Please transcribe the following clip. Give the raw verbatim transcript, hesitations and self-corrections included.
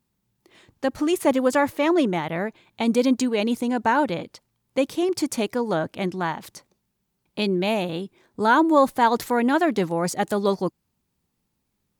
The police said it was our family matter and didn't do anything about it. They came to take a look and left. In May, Lam Wolf filed for another divorce at the local